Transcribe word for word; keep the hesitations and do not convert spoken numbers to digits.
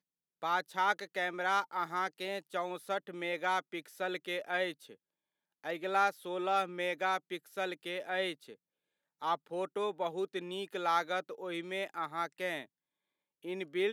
पाछाक camera अहाँकेँ चौंसठ mega pixel के अछि, अगिला सोलह मेगा पिक्सल के अछि, आ फोटो बहुत नीक लागत ओहिमे अहाँकेँ, इनबिल्ट